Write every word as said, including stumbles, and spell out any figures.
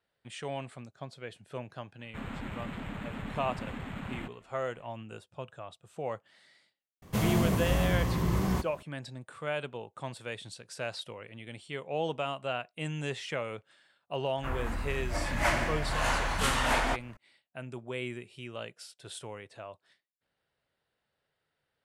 Sean from the Conservation Film Company, which is run by Evan Carter, who you will have heard on this podcast before. We were there to document an incredible conservation success story, and you're going to hear all about that in this show, along with his process of filmmaking and the way that he likes to storytell.